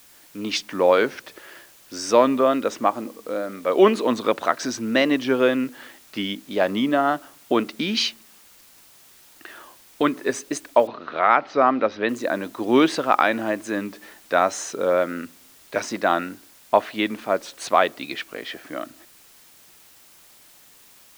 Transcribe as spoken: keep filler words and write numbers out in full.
nicht läuft, sondern das machen äh, bei uns unsere Praxismanagerin, die Janina und ich. Und es ist auch ratsam, dass wenn Sie eine größere Einheit sind, dass, ähm, dass Sie dann auf jeden Fall zu zweit die Gespräche führen.